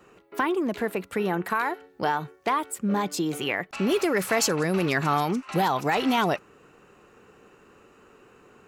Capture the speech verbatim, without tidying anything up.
Finding the perfect pre-owned car? Well, that's much easier. Need to refresh a room in your home? Well, right now at